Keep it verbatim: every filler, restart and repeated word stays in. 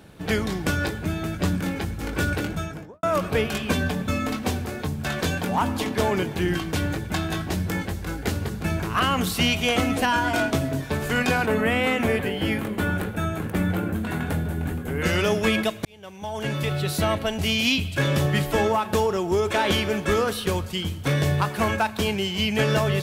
Do. Oh, babe, what you gonna do? I'm sick and tired fooling around with you. Well, I wake up in the morning, get you something to eat. Before I go to work, I even brush your teeth. I come back in the evening, Lord, you